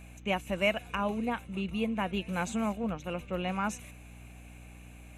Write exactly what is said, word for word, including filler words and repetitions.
de acceder a una vivienda digna. Son algunos de los problemas